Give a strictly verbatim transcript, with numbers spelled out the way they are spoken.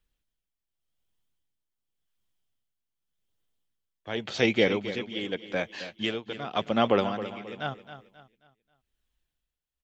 भाई सही कह रहे हो, मुझे भी यही लगता है। ये लोग है ना अपना बढ़वाने के लिए ना